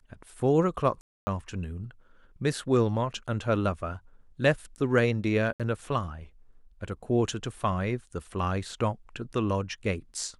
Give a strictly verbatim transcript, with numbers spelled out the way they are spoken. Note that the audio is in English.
At four o'clock that afternoon, Miss Wilmot and her lover left the Reindeer in a fly. At a quarter to five the fly stopped at the lodge gates.